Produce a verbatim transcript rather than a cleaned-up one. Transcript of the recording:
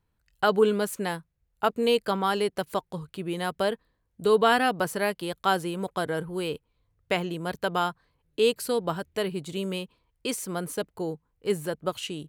ابو المثنیٰ اپنے کمال تفقہ کی بنا پر دوبارہ بصرہ کے قاضی مقرر ہوئے پہلی مرتبہ ایک سو بہتر ہجری میں اس منصب کو عزت بخشی۔